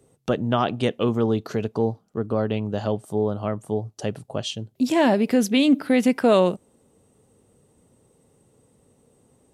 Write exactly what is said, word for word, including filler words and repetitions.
but not get overly critical regarding the helpful and harmful type of question? Yeah, because being critical